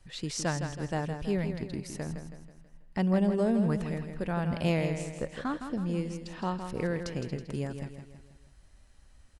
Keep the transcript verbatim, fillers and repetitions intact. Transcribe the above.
she sunned without appearing to do so, and when alone with her put on airs that half amused, half irritated the other.